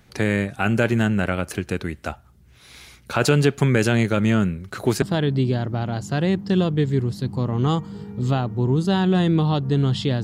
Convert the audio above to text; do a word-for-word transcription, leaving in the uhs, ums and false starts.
돼 안달이 난 나라 같을 때도 있다. 가전제품 매장에 가면 그곳에 دیگر بر اثر ابتلا به ویروس کرونا و بروز علائم حاد ناشی از